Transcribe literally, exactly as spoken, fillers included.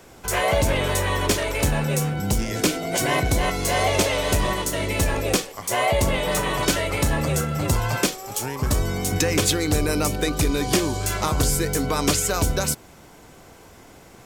Daydreaming and I'm thinking of you. I was sitting by myself, that's